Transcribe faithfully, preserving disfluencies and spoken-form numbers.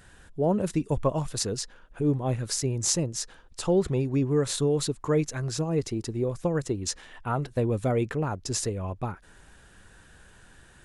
One of the upper officers, whom I have seen since, told me we were a source of great anxiety to the authorities, and they were very glad to see our back.